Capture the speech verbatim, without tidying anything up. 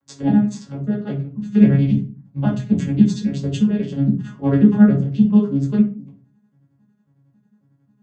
stands but like very much contributes to your situation, or you're part of the people who's like